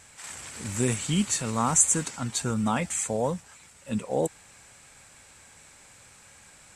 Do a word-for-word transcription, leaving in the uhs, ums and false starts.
The heat lasted until nightfall and all